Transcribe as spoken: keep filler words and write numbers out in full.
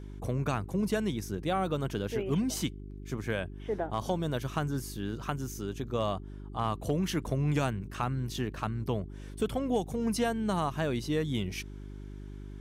空间空间的意思。第二个呢指的是음식，是不是？是的。啊，后面呢是汉字词，汉字词这个啊，空是公园，감是感动，所以通过空间呢，还有一些饮食。